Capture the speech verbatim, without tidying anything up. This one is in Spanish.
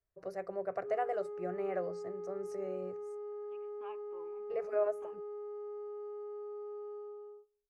O sea, como que aparte era de los pioneros, entonces Exacto, le ujú, fue bastante. exacto.